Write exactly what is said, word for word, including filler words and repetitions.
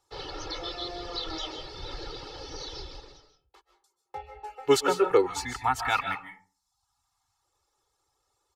Buscando producir más carne.